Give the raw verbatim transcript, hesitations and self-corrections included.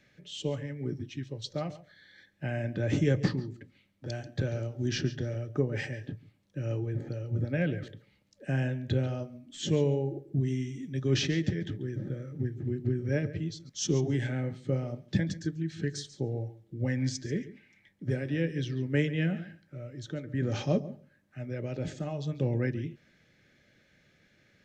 saw him with the Chief of Staff, and uh, he approved that uh, we should uh, go ahead uh, with, uh, with an airlift. And um, so we negotiated with, uh, with, with, with Air Peace. So we have uh, tentatively fixed for Wednesday. The idea is Romania uh, is going to be the hub, and there are about a thousand already